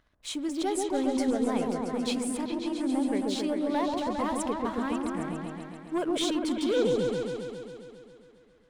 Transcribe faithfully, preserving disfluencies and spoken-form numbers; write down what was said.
She was just going to alight when she suddenly remembered she had left her basket behind her. What was she to do?